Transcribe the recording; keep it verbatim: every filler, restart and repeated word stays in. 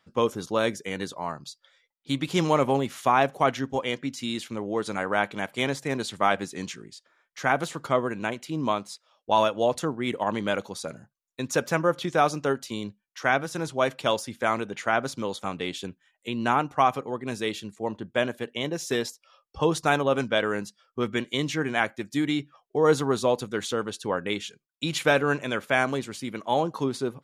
both his legs and his arms. He became one of only five quadruple amputees from the wars in Iraq and Afghanistan to survive his injuries. Travis recovered in nineteen months while at Walter Reed Army Medical Center. In September of two thousand thirteen, Travis and his wife Kelsey founded the Travis Mills Foundation, a nonprofit organization formed to benefit and assist post nine eleven veterans who have been injured in active duty or as a result of their service to our nation. Each veteran and their families receive an all-inclusive,